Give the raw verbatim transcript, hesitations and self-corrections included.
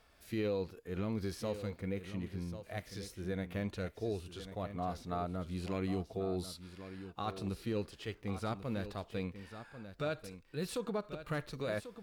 field. As long as there's cell phone connection, you can access the Zenacanto calls, which is quite nice. And I know I've used a lot of your calls out in the field to check things up on that type thing. But let's talk about the practical aspect.